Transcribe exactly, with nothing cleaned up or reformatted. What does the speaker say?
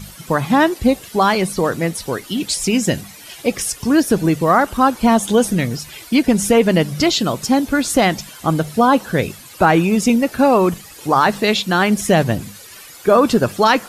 for hand-picked fly assortments for each season. Exclusively for our podcast listeners, you can save an additional ten percent on the Fly Crate by using the code fly fish ninety-seven. Go to the fly